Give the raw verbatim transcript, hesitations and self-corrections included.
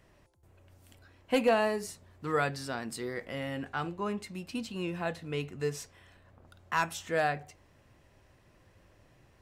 Hey guys, The Rad Designs here, and I'm going to be teaching you how to make this abstract